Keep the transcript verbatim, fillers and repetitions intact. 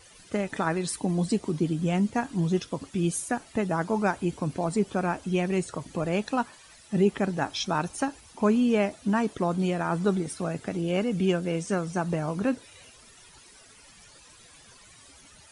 te klavirsku muziku dirigenta, muzičkog pisca, pedagoga i kompozitora jevrejskog porekla Richarda Schwarza, koji je najplodnije razdoblje svoje karijere bio vezao za Beograd